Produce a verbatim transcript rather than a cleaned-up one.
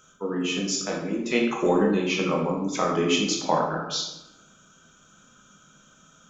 operations and maintain coordination among the Foundation's partners.